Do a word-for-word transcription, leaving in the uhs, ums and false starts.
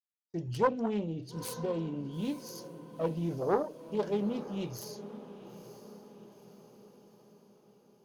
teǧǧam win yettmeslayen yid-s ad yebɛu tiɣimit yid-s.